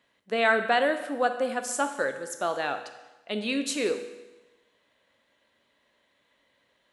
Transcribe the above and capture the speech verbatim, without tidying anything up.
They are better for what they have suffered was spelled out. And you too.